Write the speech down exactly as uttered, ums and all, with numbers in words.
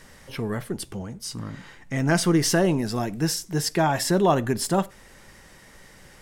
reference points. Right. And that's what he's saying is like this, this guy said a lot of good stuff.